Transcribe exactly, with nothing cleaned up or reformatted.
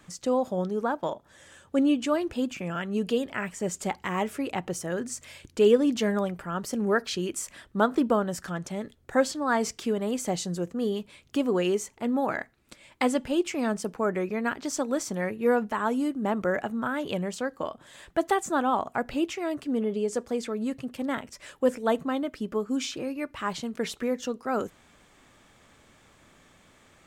to a whole new level. When you join Patreon, you gain access to ad-free episodes, daily journaling prompts and worksheets, monthly bonus content, personalized Q and A sessions with me, giveaways, and more. As a Patreon supporter, you're not just a listener, you're a valued member of my inner circle. But that's not all. Our Patreon community is a place where you can connect with like-minded people who share your passion for spiritual growth.